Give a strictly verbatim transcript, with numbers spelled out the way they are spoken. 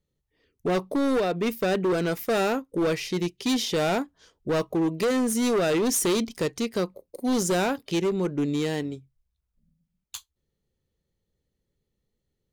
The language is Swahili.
Wakuu wa B F A D wanafaa kuwashirikisha wakurugenzi wa U S A I D katika kukuza kilimo duniani.